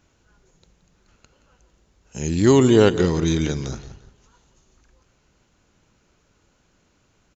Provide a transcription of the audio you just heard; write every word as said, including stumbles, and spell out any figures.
юлия гаврилина